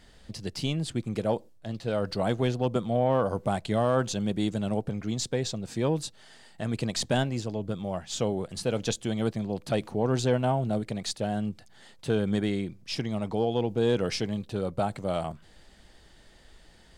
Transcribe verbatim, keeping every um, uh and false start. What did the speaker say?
into the teens, we can get out into our driveways a little bit more, our backyards, and maybe even an open green space on the fields, and we can expand these a little bit more. So instead of just doing everything in little tight quarters there now, now we can extend to maybe shooting on a goal a little bit, or shooting to the back of a